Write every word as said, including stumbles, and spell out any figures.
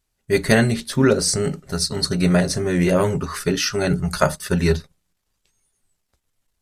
Wir können nicht zulassen, dass unsere gemeinsame Währung durch Fälschungen an Kraft verliert.